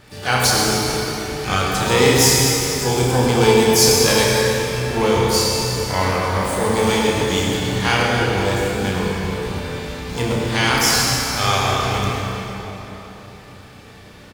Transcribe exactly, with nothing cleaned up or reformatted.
Absolutely. Uh, today's fully formulated synthetic oils are, are formulated to be compatible with mineral oil. In the past, uh,